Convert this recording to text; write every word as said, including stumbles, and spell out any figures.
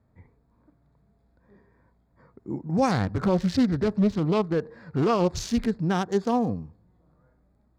Why? Because you see the definition of love, that love seeketh not its own.